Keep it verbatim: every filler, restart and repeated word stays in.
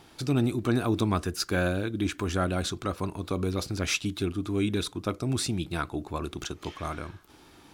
To není úplně automatické, když požádáš Supraphon o to, aby vlastně zaštítil tu tvoji desku, tak to musí mít nějakou kvalitu, předpokládám.